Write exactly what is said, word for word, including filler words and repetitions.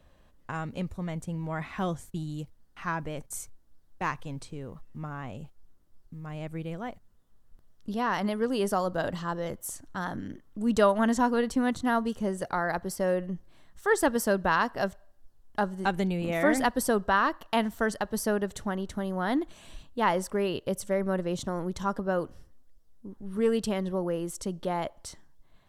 um, implementing more healthy habits back into my my everyday life. Yeah, and it really is all about habits. Um, we don't want to talk about it too much now because our episode, first episode back of of the, of the new year, first episode back and first episode of twenty twenty-one, yeah, is great. It's very motivational, and we talk about really tangible ways to get